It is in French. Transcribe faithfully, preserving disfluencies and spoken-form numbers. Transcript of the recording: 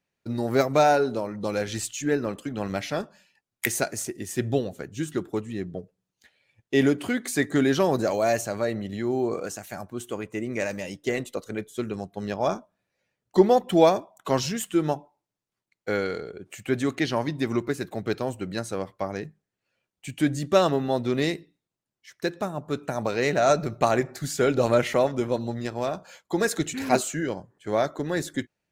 non-verbal, dans, dans la gestuelle, dans le truc, dans le machin. Et, ça, c'est, et c'est bon, en fait. Juste le produit est bon. Et le truc, c'est que les gens vont dire « Ouais, ça va, Emilio, ça fait un peu storytelling à l'américaine, tu t'entraînais tout seul devant ton miroir. » Comment toi, quand justement, euh, tu te dis « Ok, j'ai envie de développer cette compétence de bien savoir parler », tu te dis pas à un moment donné « Je suis peut-être pas un peu timbré là, de parler tout seul dans ma chambre devant mon miroir. » Comment est-ce que tu te rassures, tu vois? Comment est-ce que